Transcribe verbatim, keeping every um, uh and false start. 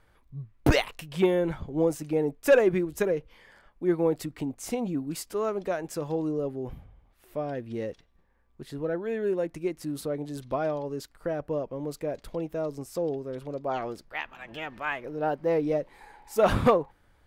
Back again, once again, and today, people, today we are going to continue. We still haven't gotten to holy level five yet, which is what I really, really like to get to, so I can just buy all this crap up. I almost got twenty thousand souls. I just want to buy all this crap, but I can't buy it because I'm not there yet. So,